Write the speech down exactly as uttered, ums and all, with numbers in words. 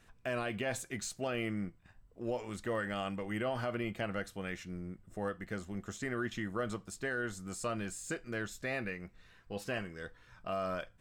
and I guess explain what was going on, but we don't have any kind of explanation for it, because when Christina Ricci runs up the stairs, the son is sitting there standing, well, standing there, uh,